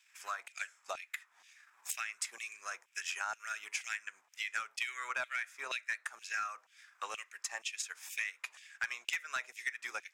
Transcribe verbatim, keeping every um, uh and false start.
like a, like fine-tuning like the genre you're trying to, you know, do or whatever. I feel like that comes out a little pretentious or fake. I mean, given like if you're going to do like a